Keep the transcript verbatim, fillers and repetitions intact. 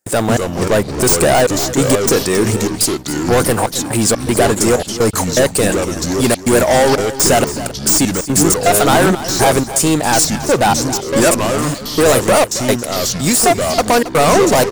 somewhere. Like, this guy, he gets it, dude. He's working hard. He's already got a deal really quick, and, you know, you had already set up seedings and stuff, and I remember having the team ask you about it. Yep. You're like, bro, like, you set up on your own? Like,